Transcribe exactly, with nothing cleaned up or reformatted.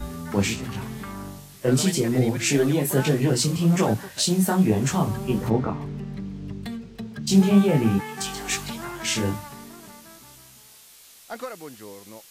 我是局长。本期节目是由夜色镇热心听众新桑原创并投稿。今天夜里即将收听到的是。Ancora buongiorno.